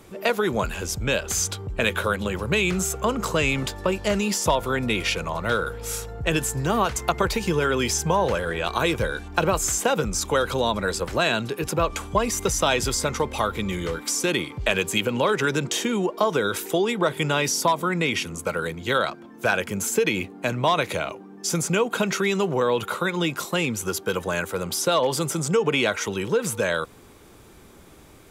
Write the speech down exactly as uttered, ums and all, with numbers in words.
everyone has missed, and it currently remains unclaimed by any sovereign nation on Earth. And it's not a particularly small area either. At about seven square kilometers of land, it's about twice the size of Central Park in New York City, and it's even larger than two other fully recognized sovereign nations that are in Europe, Vatican City and Monaco. Since no country in the world currently claims this bit of land for themselves, and since nobody actually lives there,